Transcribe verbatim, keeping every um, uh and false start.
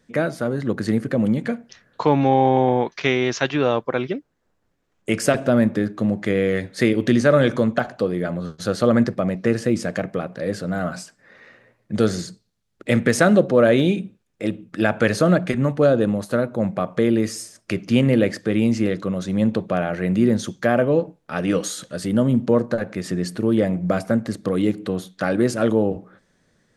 ¿Sabes lo que significa muñeca? Como que es ayudado por alguien. Exactamente, es como que, sí, utilizaron el contacto, digamos, o sea, solamente para meterse y sacar plata, eso nada más. Entonces, empezando por ahí, el- la persona que no pueda demostrar con papeles que tiene la experiencia y el conocimiento para rendir en su cargo, adiós. Así no me importa que se destruyan bastantes proyectos, tal vez algo